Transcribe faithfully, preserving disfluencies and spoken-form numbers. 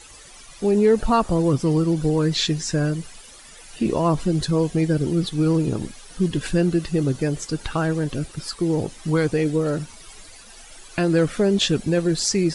"When your papa was a little boy," she said, "he often told me that it was William who defended him against a tyrant at the school where they were, and their friendship never ceased